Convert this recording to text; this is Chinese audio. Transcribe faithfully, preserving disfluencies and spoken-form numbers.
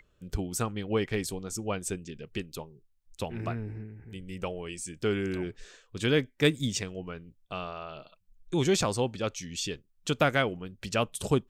图上面，我也可以说那是万圣节的变装装扮。嗯、你你懂我意思？对对对对，我觉得跟以前我们呃，我觉得小时候比较局限，就大概我们比较会